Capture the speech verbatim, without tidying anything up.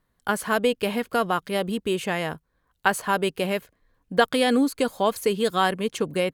اصحابِ کہف کا واقعہ بھی پیش آیا اصحابِ کہف دقیانوس کے خوف سے ہی غار میں چھپ گئے ۔